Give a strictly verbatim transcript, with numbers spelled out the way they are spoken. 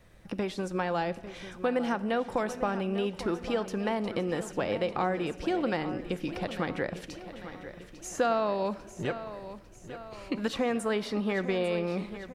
occupations of my life. Women have no corresponding need to appeal to men in this way. They already appeal to men, if you catch my drift. So, yep. The translation here being,